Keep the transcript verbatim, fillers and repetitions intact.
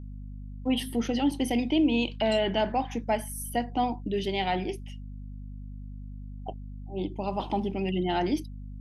Oui, il faut choisir une spécialité, mais euh, d'abord, tu passes sept ans de généraliste, oui, pour avoir ton diplôme de généraliste.